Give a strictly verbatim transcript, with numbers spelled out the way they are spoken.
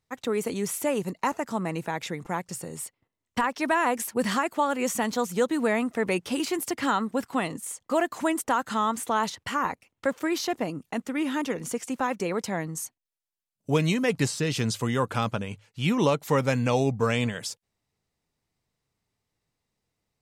factories that use safe and ethical manufacturing practices. Pack your bags with high-quality essentials you'll be wearing for vacations to come with Quince. Go to quince.com slash pack for free shipping and three sixty-five day returns. When you make decisions for your company, you look for the no-brainers.